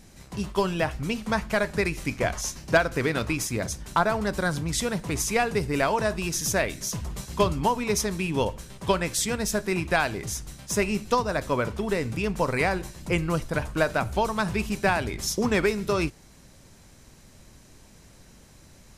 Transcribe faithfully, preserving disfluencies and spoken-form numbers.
y con las mismas características. Dar T V Noticias hará una transmisión especial desde la hora dieciséis, con móviles en vivo, conexiones satelitales. Seguí toda la cobertura en tiempo real en nuestras plataformas digitales. Un evento